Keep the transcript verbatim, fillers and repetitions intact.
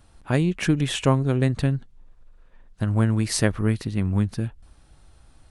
Are you truly stronger, Linton, than when we separated in winter?